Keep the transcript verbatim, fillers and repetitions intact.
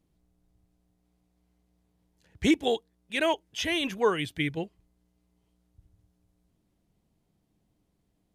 People, you know, change worries people.